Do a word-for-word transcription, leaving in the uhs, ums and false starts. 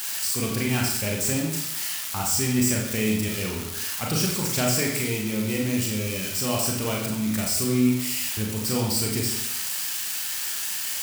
skoro trinásť percent a sedemdesiatpäť eur. A to všetko v čase, keď vieme, že celá svetová ekonomika stojí, že po celom svete